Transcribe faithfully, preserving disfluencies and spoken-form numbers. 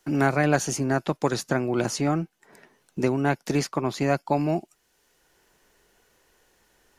Narra el asesinato por estrangulación de una actriz conocida como